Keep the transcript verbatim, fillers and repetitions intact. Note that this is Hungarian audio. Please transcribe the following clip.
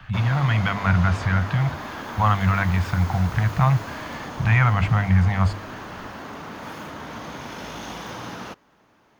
Igen, amelyben már beszéltünk, valamiről egészen konkrétan, de érdemes megnézni azt,